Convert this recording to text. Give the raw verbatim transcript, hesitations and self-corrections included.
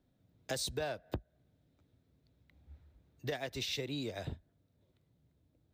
أسباب دعت الشريعة